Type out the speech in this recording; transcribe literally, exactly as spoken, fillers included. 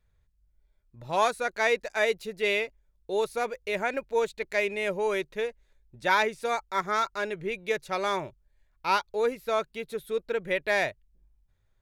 भऽ सकैत अछि जे ओसब एहन पोस्ट कयने होथि जाहिसँ अहाँ अनभिज्ञ छलहुँ, आ ओहिसँ किछु सूत्र भेटय।